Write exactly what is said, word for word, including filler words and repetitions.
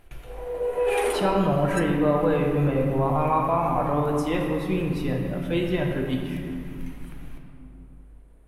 枪农是一个位于美国阿拉巴马州杰弗逊县的非建制地区。